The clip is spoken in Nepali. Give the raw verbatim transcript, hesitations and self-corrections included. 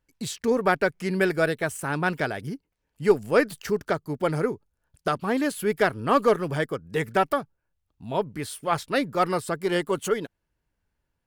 स्टोरबाट किनमेल गरेका सामानका लागि यो वैध छुटका कुपनहरू तपाईँले स्वीकार नगर्नुभएको देख्दा त म विश्वास नै गर्न सकिरहेको छुइनँ।